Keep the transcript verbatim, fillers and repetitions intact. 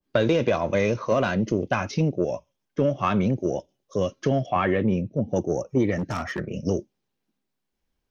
本列表为荷兰驻大清国、中华民国和中华人民共和国历任大使名录。